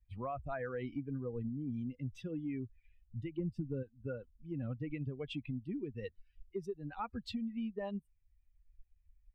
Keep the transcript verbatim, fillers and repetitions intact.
Does Roth I R A even really mean until you dig into the, the, you know, dig into what you can do with it? Is it an opportunity then